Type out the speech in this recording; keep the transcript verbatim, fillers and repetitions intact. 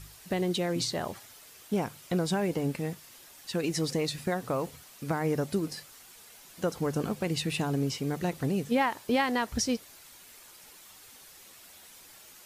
Ben en Jerry's zelf. Ja, en dan zou je denken, zoiets als deze verkoop, waar je dat doet, dat hoort dan ook bij die sociale missie, maar blijkbaar niet. Ja, ja, nou precies.